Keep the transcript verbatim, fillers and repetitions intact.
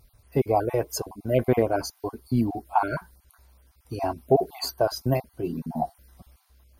egalecon ne veras por iu A, tiam P estas ne primo.